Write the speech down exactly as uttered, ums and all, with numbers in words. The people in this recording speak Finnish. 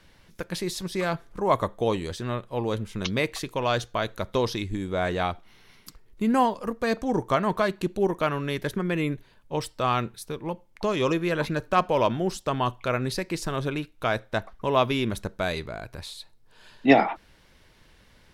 taikka siis semmoisia ruokakojuja. Siinä on ollut esimerkiksi semmoinen meksikolaispaikka, tosi hyvä, ja niin no rupeaa purkaa, ne on kaikki purkanut niitä, sitten mä menin ostaan, toi oli vielä sinne Tapolan mustamakkara, niin sekin sanoi se likka, että me ollaan viimeistä päivää tässä. Jaa.